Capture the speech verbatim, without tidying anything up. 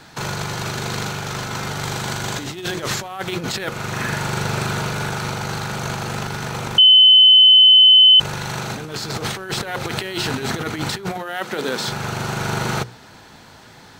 He's using a fogging tip. And this is the first application. There's going to be two more after this.